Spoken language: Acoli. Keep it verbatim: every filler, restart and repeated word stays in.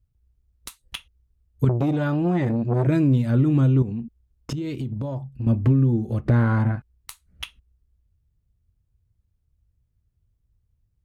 Odilo angwen ma rangi alum alum tye i bok ma bulu otara.